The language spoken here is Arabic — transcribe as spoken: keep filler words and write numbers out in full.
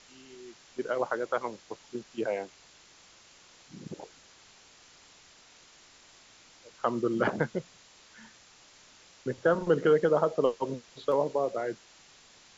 في كتير أوي حاجات إحنا متخصصين فيها يعني. الحمد لله. نكمل كده كده حتى لو مش شبه بعض عادي.